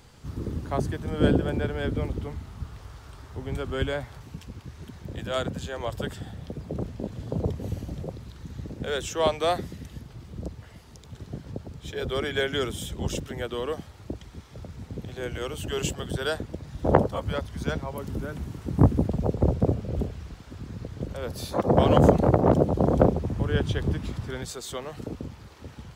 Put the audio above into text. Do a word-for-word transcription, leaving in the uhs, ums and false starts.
Kasketimi ve eldivenlerimi evde unuttum. Bugün de böyle idare edeceğim artık. Evet, şu anda şeye doğru ilerliyoruz. Urspring'e doğru ilerliyoruz. Görüşmek üzere. Tabiat güzel, hava güzel. Evet, Bahnhof'un oraya çektik tren istasyonu.